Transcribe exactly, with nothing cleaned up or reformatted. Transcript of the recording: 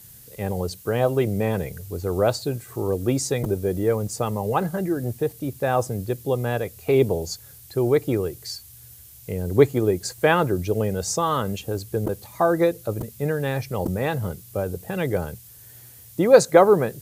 Analyst Bradley Manning was arrested for releasing the video and some one hundred fifty thousand diplomatic cables to WikiLeaks. And WikiLeaks founder Julian Assange has been the target of an international manhunt by the Pentagon. The U S government